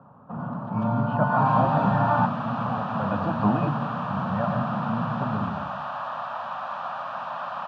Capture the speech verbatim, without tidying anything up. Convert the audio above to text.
Ähnlicher Anordnung. Das ist so. Ja, und so.